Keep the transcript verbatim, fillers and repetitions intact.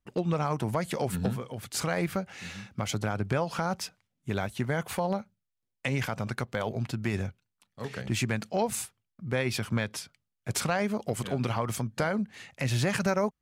onderhoud of wat je, of, mm-hmm. of, of het schrijven. Mm-hmm. Maar zodra de bel gaat, je laat je werk vallen en je gaat naar de kapel om te bidden. Okay. Dus je bent of bezig met het schrijven of het ja. onderhouden van de tuin. En ze zeggen daar ook,